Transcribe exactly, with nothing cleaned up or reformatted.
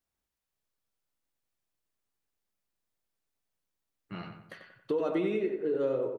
हम्म। तो अभी अ,